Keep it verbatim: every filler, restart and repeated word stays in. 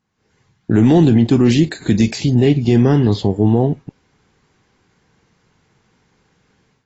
Le monde mythologique que décrit Neil Gaiman dans son roman '.